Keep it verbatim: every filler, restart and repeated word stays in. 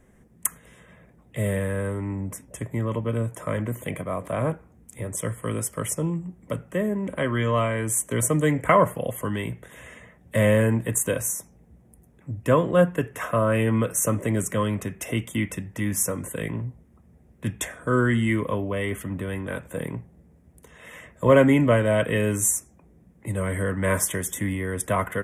And it took me a little bit of time to think about that answer for this person. But then I realized there's something powerful for me. And it's this. Don't let the time something is going to take you to do something deter you away from doing that thing. And what I mean by that is, you know, I heard master's two years, doctorate